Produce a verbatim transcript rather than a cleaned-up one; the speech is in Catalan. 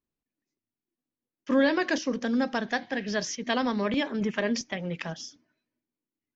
Problema que surt en un apartat per exercitar la memòria amb diferents tècniques.